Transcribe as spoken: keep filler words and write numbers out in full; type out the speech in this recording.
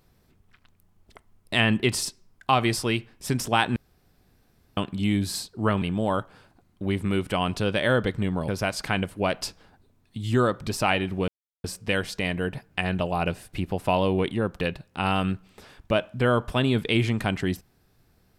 And it's obviously, since Latin don't use Rome anymore, we've moved on to the Arabic numeral, because that's kind of what Europe decided was their standard, and a lot of people follow what Europe did. Um, but there are plenty of Asian countries